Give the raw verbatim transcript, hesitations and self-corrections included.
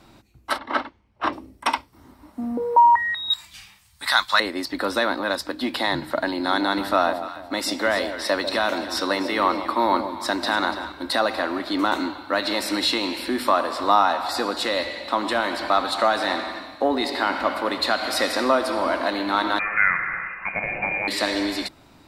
We can't play these because they won't let us, but you can for only nine ninety-five. Macy Gray, Savage Garden, Celine Dion, Korn, Santana, Metallica, Ricky Martin, Rage Against the Machine, Foo Fighters, Live, Silverchair, Tom Jones, Barbra Streisand. All these current top forty chart cassettes and loads more at only nine ninety-five. Sanity Music.